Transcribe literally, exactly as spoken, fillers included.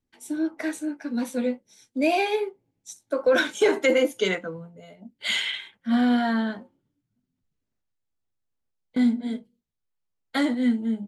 そうかそうか、ま、それ、ね、ちところによってですけれどもね。はい。うんうん。うんうんうん。